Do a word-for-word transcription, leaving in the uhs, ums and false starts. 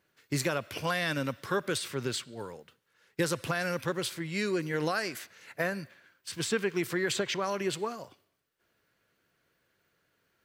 He's got a plan and a purpose for this world. He has a plan and a purpose for you and your life, and specifically for your sexuality as well.